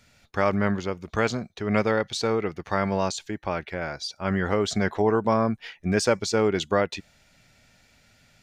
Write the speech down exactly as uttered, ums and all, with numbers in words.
Proud members of the present, to another episode of the Primalosophy Podcast. I'm your host, Nick Horderbaum, and this episode is brought to you